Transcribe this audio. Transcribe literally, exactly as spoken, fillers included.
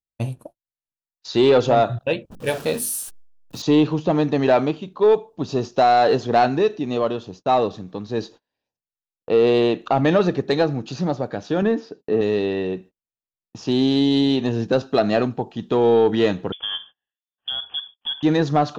México. Sí, o sea, Monterrey, creo que es. sí, justamente, mira, México pues está, es grande, tiene varios estados, entonces, eh, a menos de que tengas muchísimas vacaciones, eh, sí necesitas planear un poquito bien, porque tienes más